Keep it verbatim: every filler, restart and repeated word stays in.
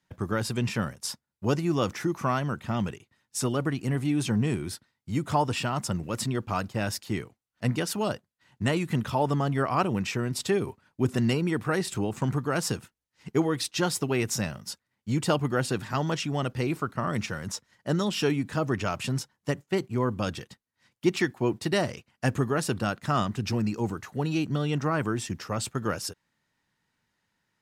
Progressive Insurance. Whether you love true crime or comedy, celebrity interviews or news, you call the shots on what's in your podcast queue. And guess what? Now you can call them on your auto insurance too with the Name Your Price tool from Progressive. It works just the way it sounds. You tell Progressive how much you want to pay for car insurance, and they'll show you coverage options that fit your budget. Get your quote today at Progressive dot com to join the over twenty-eight million drivers who trust Progressive.